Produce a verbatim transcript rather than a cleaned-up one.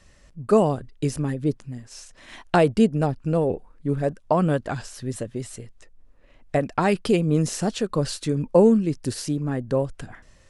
God is my witness. I did not know you had honored us with a visit, and I came in such a costume only to see my daughter.